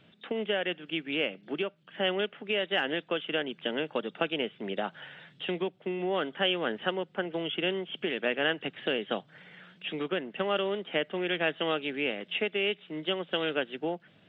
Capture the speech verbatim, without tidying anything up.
통제 아래 두기 위해 무력 사용을 포기하지 않을 것이라는 입장을 거듭 확인했습니다. 중국 국무원 타이완 사무판공실은 십일 발간한 백서에서 중국은 평화로운 재통일을 달성하기 위해 최대의 진정성을 가지고